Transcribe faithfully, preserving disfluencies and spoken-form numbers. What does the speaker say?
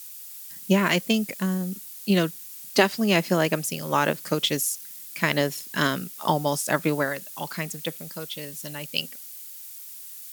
Yeah, I think, um, you know, definitely I feel like I'm seeing a lot of coaches kind of um, almost everywhere, all kinds of different coaches. And I think